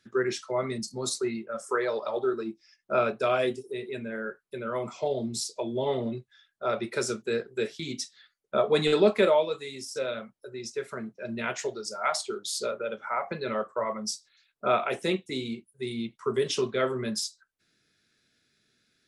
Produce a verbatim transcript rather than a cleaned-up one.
British Columbians, mostly uh, frail, elderly, uh, died in their in their own homes alone uh, because of the the heat. Uh, when you look at all of these uh, these different uh, natural disasters uh, that have happened in our province, uh, I think the the provincial government's